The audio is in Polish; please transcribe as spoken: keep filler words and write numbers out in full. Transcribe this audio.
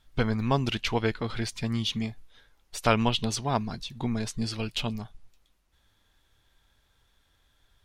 Pewien mądry człowiek o chrystianizmie: stal można złamać, guma jest niezwalczona.